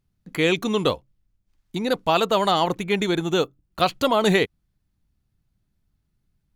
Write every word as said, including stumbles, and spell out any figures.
കേൾക്കുന്നുണ്ടോ? ഇങ്ങനെ പലതവണ ആവർത്തിക്കേണ്ടി വരുന്നത് കഷ്ടമാണ് ഹേ.